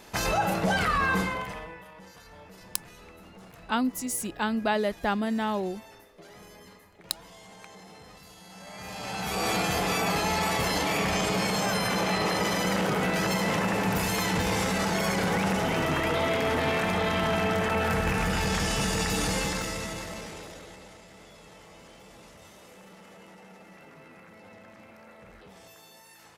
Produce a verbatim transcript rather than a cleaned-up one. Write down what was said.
Aŋuti si aŋgba le tame na wo.